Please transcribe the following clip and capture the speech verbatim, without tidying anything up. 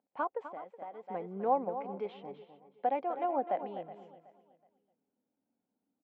Papa says that is my normal condition, but I don't know what that means.